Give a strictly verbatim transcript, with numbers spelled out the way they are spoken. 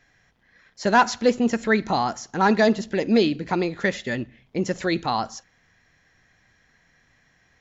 So that's split into three parts, and I'm going to split me becoming a Christian into three parts.